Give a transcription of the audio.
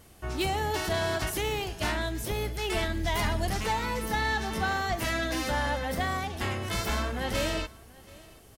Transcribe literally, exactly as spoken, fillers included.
You took sick, I'm sitting in there with a taste of a poison paradise.